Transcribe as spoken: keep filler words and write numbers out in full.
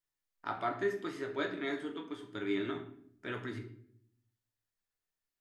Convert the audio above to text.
Aparte, pues si se puede tener el sueldo, pues súper bien, ¿no? Pero princip-